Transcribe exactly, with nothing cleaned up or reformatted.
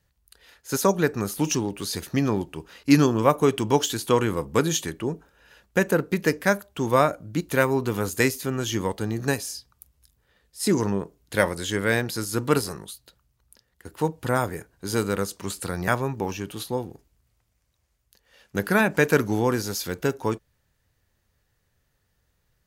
С оглед на случилото се в миналото и на това, което Бог ще стори в бъдещето, Петър пита как това би трябвало да въздейства на живота ни днес. Сигурно трябва да живеем с забързаност. Какво правя, за да разпространявам Божието Слово? Накрая Петър говори за света, който